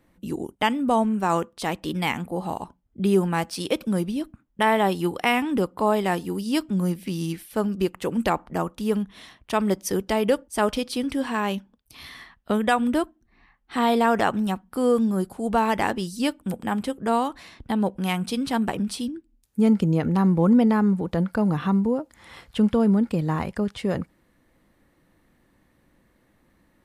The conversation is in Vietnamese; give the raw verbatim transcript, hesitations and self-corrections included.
vụ đánh bom vào trại tị nạn của họ, điều mà chỉ ít người biết. Đây là vụ án được coi là vụ giết người vì phân biệt chủng tộc đầu tiên trong lịch sử Tây Đức sau Thế chiến thứ hai. Ở Đông Đức, hai lao động nhập cư người Cuba đã bị giết một năm trước đó, năm một nghìn chín trăm bảy mươi chín. Nhân kỷ niệm năm bốn mươi năm vụ tấn công ở Hamburg, chúng tôi muốn kể lại câu chuyện